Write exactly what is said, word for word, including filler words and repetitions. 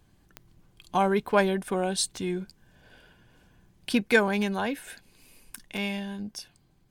are required for us to keep going in life. And